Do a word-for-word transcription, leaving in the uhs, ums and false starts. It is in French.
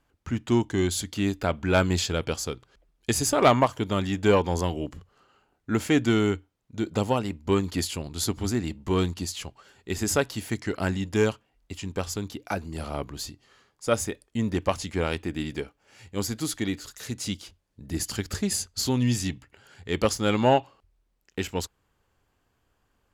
plutôt que ce qui est à blâmer chez la personne. Et c'est ça la marque d'un leader dans un groupe. Le fait de, de, d'avoir les bonnes questions, de se poser les bonnes questions. Et c'est ça qui fait qu'un leader est une personne qui est admirable aussi. Ça, c'est une des particularités des leaders. Et on sait tous que les critiques destructrices sont nuisibles. Et personnellement, et je pense